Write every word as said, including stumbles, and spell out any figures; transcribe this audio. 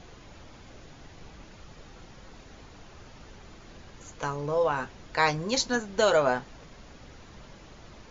Столова, конечно, здорово.